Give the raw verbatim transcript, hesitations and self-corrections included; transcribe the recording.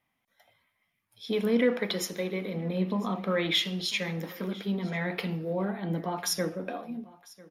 He later participated in naval operations during the Philippine-American War and the Boxer Rebellion.